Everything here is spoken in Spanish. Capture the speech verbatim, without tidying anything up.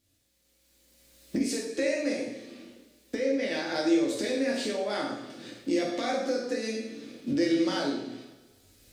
Dice, teme, teme a Dios, teme a Jehová y apártate del mal.